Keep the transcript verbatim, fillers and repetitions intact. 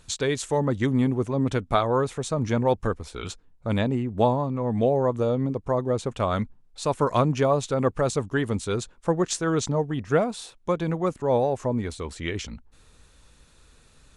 States form a union with limited powers for some general purposes, and any one or more of them in the progress of time suffer unjust and oppressive grievances for which there is no redress but in a withdrawal from the association.